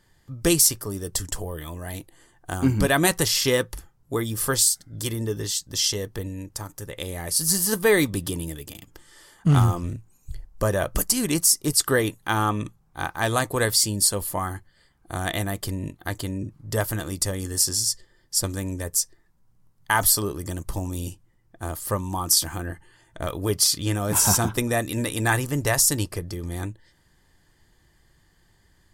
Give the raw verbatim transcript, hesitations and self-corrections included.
basically the tutorial, right? Um, mm-hmm. But I'm at the ship where you first get into the sh- the ship and talk to the A I. So it's the very beginning of the game. Mm-hmm. Um, but uh, but dude, it's it's great. Um, I, I like what I've seen so far, uh, and I can I can definitely tell you this is something that's absolutely going to pull me uh, from Monster Hunter, uh, which, you know, it's something that in, in not even Destiny could do, man.